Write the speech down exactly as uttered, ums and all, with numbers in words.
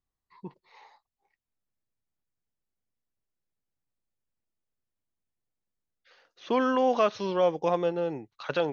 솔로 가수라고 하면은 가장